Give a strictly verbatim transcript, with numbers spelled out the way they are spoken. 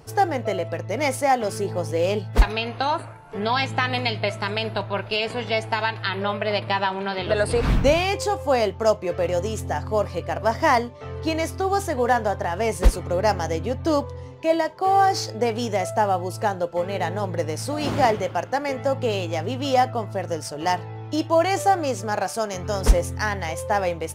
Justamente le pertenece a los hijos de él. Testamentos no están en el testamento porque esos ya estaban a nombre de cada uno de los, de los hijos. De hecho, fue el propio periodista Jorge Carvajal quien estuvo asegurando a través de su programa de YouTube que la coach de vida estaba buscando poner a nombre de su hija el departamento que ella vivía con Fer del Solar. Y por esa misma razón entonces Ana estaba investigando